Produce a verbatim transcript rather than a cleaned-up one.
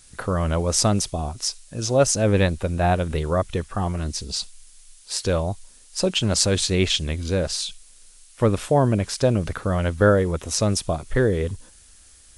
corona with sunspots is less evident than that of the eruptive prominences. Still, such an association exists, for the form and extent of the corona vary with the sunspot period,